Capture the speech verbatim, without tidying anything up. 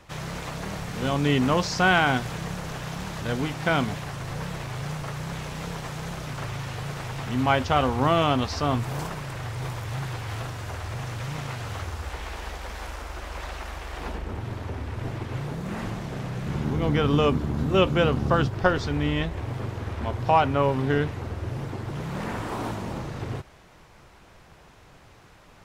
We don't need no sign that we coming. You might try to run or something. We're gonna get a little, little bit of first person in. My partner over here.